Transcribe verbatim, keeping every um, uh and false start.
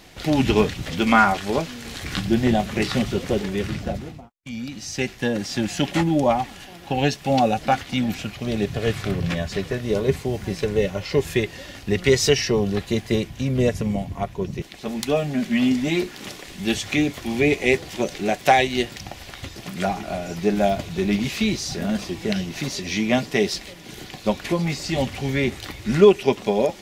poudre de marbre, donner l'impression que ce soit du véritable marbre. Cette, ce, ce couloir correspond à la partie où se trouvaient les préfournières, c'est-à-dire les fours qui servaient à chauffer les pièces chaudes qui étaient immédiatement à côté. Ça vous donne une idée de ce que pouvait être la taille la, de l'édifice. Hein. C'était un édifice gigantesque. Donc comme ici on trouvait l'autre port,